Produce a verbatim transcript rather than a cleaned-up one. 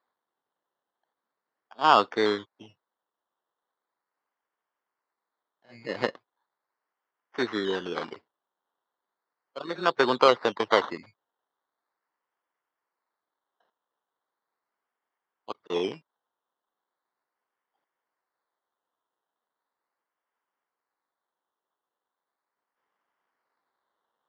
Ah, okey, sí. Sí, sí, dale, dale. Para mí es una pregunta bastante fácil. Okey.